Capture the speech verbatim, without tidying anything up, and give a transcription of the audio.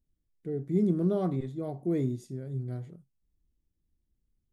对，比你们那里要贵一些，应该是。